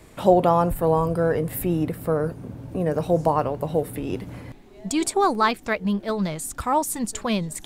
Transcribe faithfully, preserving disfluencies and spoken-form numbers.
hold on for longer and feed for, you know, the whole bottle, the whole feed. Due to a life-threatening illness, Carlson's twins